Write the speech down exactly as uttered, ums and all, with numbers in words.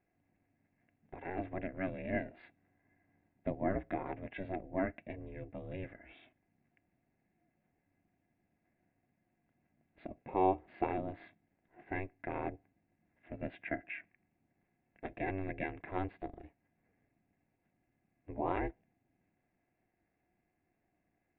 but as what it really is, the Word of God which is at work in you believers. So Paul, Silas, thank God for this church, again and again, constantly. Why?